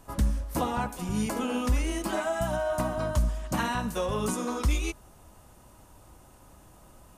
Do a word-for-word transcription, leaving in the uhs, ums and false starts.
for people with love and those who need